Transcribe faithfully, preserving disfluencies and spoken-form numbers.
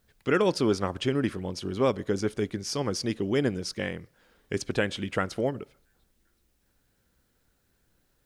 But it also is an opportunity for Munster as well, because if they can somehow sneak a win in this game, it's potentially transformative.